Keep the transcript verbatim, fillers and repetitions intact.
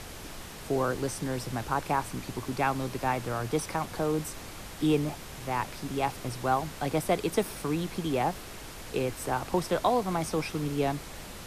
For listeners of my podcast and people who download the guide, there are discount codes in that P D F as well. Like I said, it's a free P D F. It's uh, posted all over my social media.